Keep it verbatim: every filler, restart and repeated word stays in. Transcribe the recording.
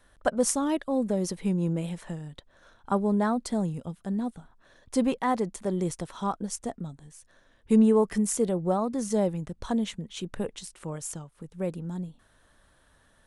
But beside all those of whom you may have heard, I will now tell you of another, to be added to the list of heartless stepmothers, whom you will consider well deserving the punishment she purchased for herself with ready money.